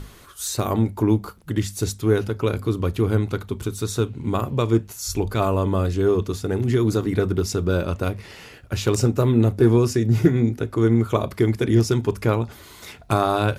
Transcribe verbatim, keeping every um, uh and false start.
sám kluk, když cestuje takhle jako s baťohem, tak to přece se má bavit s lokálama, že jo, to se nemůže uzavírat do sebe a tak. A šel jsem tam na pivo s jedním takovým chlápkem, kterýho jsem potkal a